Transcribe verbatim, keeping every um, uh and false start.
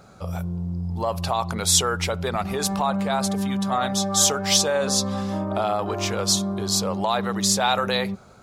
I love talking to Serch. I've been on his podcast a few times, Serch Says, uh, which uh, is uh, live every Saturday.